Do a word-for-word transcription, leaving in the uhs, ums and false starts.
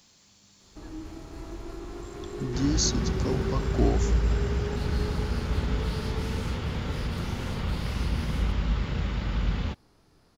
десять колпаков.